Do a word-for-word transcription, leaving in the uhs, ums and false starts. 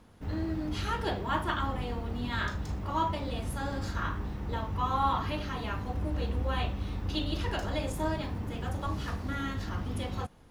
อืมถ้าเกิดว่าจะเอาเร็วเนี่ยก็เป็นเลเซอร์ค่ะแล้วก็ให้ทายาควบคู่ไปด้วยทีนี้ถ้าเกิดว่าเลเซอร์เนี่ยคุณเจก็จะต้องพักหน้าค่ะคุณเจพอ